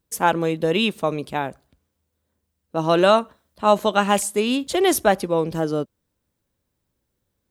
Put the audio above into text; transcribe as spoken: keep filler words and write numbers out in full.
سرمایه‌داری ایفا می‌کرد. و حالا توافق هسته‌ای چه نسبتی با اون تضاد؟